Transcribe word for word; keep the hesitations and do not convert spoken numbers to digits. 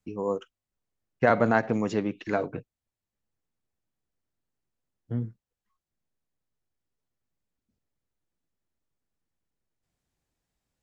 और क्या बना के मुझे भी खिलाओगे? हम्म।